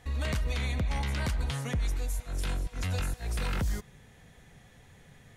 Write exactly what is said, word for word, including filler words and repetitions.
Make me move like a freeze. This, this, this, this,